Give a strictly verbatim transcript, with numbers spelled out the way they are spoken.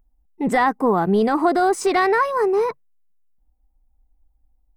雑魚は身の程を知らないわね。